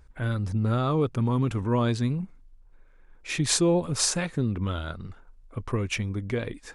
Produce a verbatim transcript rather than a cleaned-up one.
And now, at the moment of rising, she saw a second man approaching the gate.